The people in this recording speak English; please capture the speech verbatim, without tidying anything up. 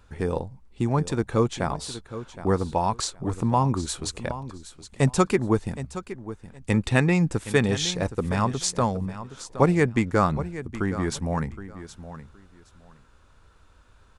hill, he went to the coach house, where the box with the mongoose was kept, and took it with him, intending to finish at the mound of stone what he had begun the previous morning.